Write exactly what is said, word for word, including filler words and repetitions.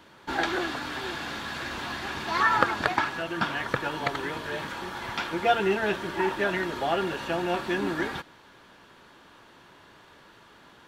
Southern Mexico on the Rio Grande. We've got an interesting fish down here in the bottom that's shown up in the river.